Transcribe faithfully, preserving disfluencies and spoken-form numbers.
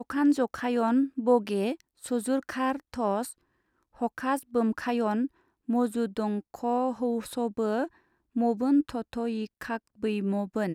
अखानजखायन बगे सजुरखार-थस हखाजबोमखायन मजुदंखहौसबो मबोनथथयिखाखबैमबोन।